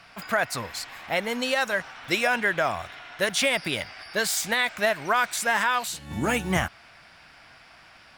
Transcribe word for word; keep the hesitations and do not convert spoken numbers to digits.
of pretzels. And in the other, the underdog, the champion, the snack that rocks the house right now.